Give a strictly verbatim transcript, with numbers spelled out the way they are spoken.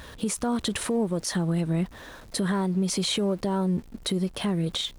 He started forwards, however, to hand Missus Shaw down to the carriage.